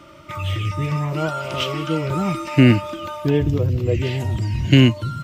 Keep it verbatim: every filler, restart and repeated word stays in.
हमारा वो जो है ना पेड़ जो है लगे हैं